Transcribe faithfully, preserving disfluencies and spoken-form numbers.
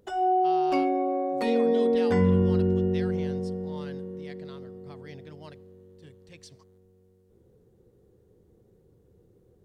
uh, they are no doubt going to want to put their hands on the economic recovery and are going to want to take some